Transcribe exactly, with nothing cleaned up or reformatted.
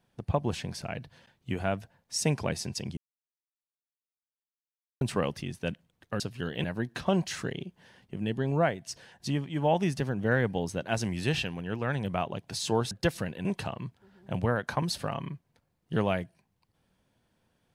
the publishing side, you have sync licensing, royalties that are if you're in every country, you have neighboring rights. So you have, you have all these different variables that as a musician, when you're learning about like the source of different income mm-hmm. and where it comes from, you're like,